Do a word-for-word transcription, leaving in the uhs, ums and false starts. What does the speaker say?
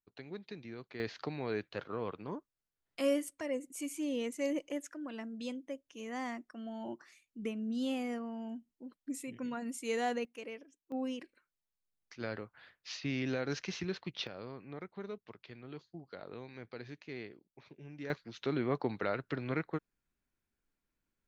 Tengo entendido que es como de terror, ¿no? Es parec sí, sí, ese es como el ambiente que da, como de miedo, sí, como Ujú. ansiedad de querer huir. Claro, sí, la verdad es que sí lo he escuchado, no recuerdo por qué no lo he jugado, me parece que un día justo lo iba a comprar, pero no recuerdo